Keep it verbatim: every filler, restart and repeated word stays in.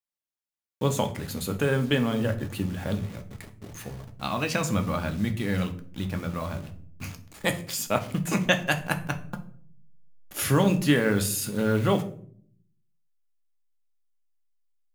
Och sånt liksom. Så det blir nog en jäkligt kul helg. Ja, det känns som en bra helg. Mycket öl, lika med bra helg. Exakt. Frontiers, uh, rock.